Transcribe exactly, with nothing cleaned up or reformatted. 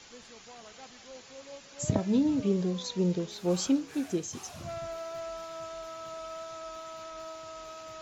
Сравнение Windows, Windows восемь и десять.